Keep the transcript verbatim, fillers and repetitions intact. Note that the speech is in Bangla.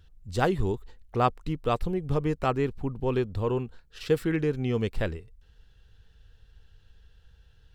যাইহোক, ক্লাবটি প্রাথমিকভাবে তাদের ফুটবলের ধরন শেফিল্ডের নিয়মে খেলে।